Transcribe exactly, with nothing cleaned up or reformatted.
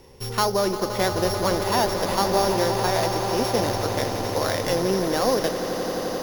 how well you prepare for this one test, but how well your entire education is preparing you for it. And we know that